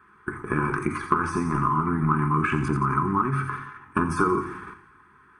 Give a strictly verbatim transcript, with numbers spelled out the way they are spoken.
uh, expressing and honoring my emotions in my own life. And so